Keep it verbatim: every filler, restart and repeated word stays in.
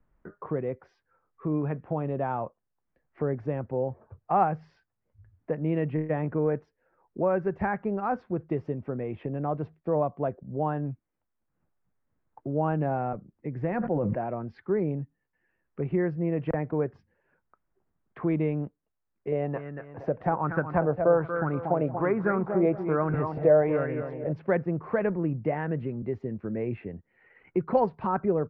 critics who had pointed out, for example, us, that Nina Jankowicz was attacking us with disinformation. And I'll just throw up like one, one uh, example of that on screen. But here's Nina Jankowicz tweeting in, in September, on September first, twenty twenty, Gray Zone creates their own hysteria and, and spreads incredibly damaging disinformation. It calls popular